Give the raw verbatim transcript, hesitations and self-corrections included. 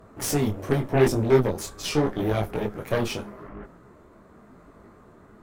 exceed pre-poison levels shortly after application.